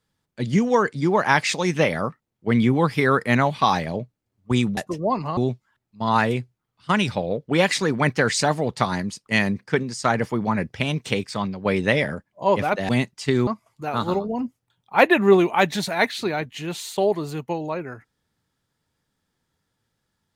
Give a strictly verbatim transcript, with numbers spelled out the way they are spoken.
You were you were actually there when you were here in Ohio. We went the one, huh? to my honey hole. We actually went there several times and couldn't decide if we wanted pancakes on the way there. Oh, that, that went to huh? that uh-huh. little one. I did really. I just actually I just sold a Zippo lighter.